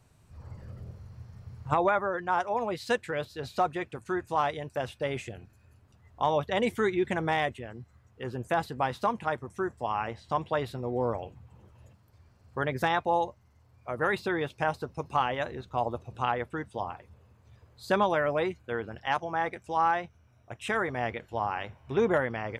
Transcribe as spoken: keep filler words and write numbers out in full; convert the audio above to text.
However, not only citrus is subject to fruit fly infestation. Almost any fruit you can imagine is infested by some type of fruit fly someplace in the world. For an example, a very serious pest of papaya is called the papaya fruit fly. Similarly, there is an apple maggot fly, a cherry maggot fly, blueberry maggot